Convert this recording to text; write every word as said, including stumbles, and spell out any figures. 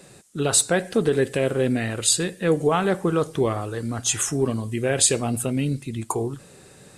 L'aspetto delle terre emerse è uguale a quello attuale, ma ci furono diversi avanzamenti di colture